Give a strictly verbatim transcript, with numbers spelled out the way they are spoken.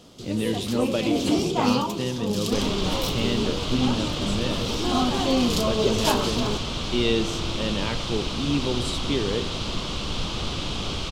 And there's nobody to stop them and nobody to tend or clean up the mess. What can happen is an actual evil spirit